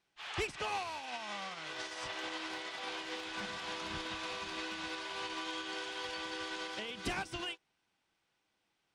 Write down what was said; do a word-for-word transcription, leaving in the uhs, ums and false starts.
He scores! A dazzling